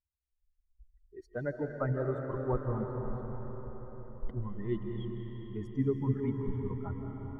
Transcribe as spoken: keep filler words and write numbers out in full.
Están acompañados por cuatro ángeles, uno de ellos vestido con ricos brocados.